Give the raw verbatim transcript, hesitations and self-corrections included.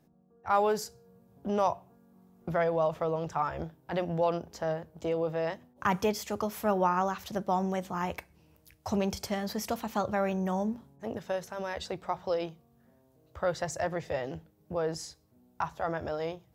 I was not very well for a long time. I didn't want to deal with it. I did struggle for a while after the bomb with like coming to terms with stuff. I felt very numb. I think the first time I actually properly processed everything was after I met Millie.